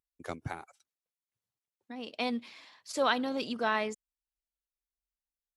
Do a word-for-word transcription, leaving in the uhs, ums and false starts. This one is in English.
income path. Right. And so I know that you guys